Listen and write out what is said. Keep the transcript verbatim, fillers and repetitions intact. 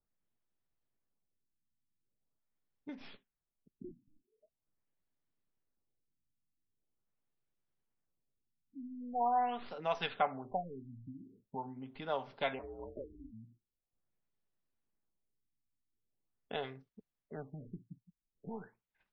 Nossa, nossa, eu ia ficar muito ruim. Vou mentir, não, eu ficaria muito ruim. É.